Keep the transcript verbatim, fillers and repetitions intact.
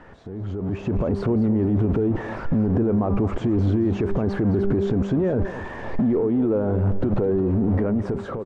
Żebyście Państwo nie mieli tutaj dylematów, czy jest, żyjecie w państwie bezpiecznym, czy nie. I o ile tutaj granice wschodnie